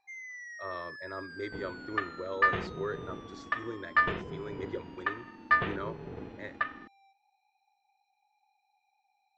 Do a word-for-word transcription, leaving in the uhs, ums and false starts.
um, and I'm maybe I'm doing well at a sport and I'm just feeling that good feeling, maybe I'm winning, you know? And